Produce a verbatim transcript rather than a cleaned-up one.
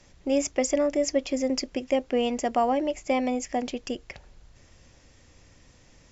These personalities were chosen to pick their brains about what makes them and this country tick.